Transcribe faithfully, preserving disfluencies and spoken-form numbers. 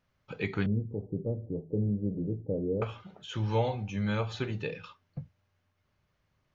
est connu pour ses peintures tamisées de l'extérieur, souvent d'humeur solitaire.